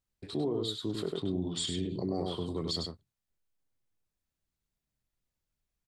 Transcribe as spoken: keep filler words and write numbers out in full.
et tout, euh, ce que vous faites, ou c'est vraiment entre vous comme ça?